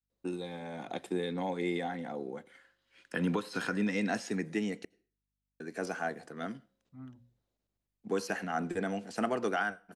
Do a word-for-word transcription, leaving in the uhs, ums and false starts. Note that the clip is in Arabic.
اكل نوعه ايه يعني او يعني بص خلينا ايه نقسم الدنيا كده لكذا حاجه. تمام. مم. بص احنا عندنا ممكن، بس انا برضو جعان